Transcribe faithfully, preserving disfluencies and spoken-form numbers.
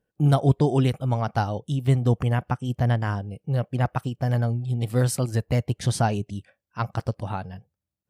nauto ulit ang mga tao even though pinapakita na, na, na pinapakita na ng Universal Zetetic Society ang katotohanan.